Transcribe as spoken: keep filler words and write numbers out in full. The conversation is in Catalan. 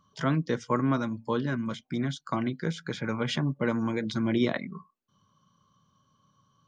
Tronc té forma d'ampolla amb espines còniques que serveixen per emmagatzemar aigua.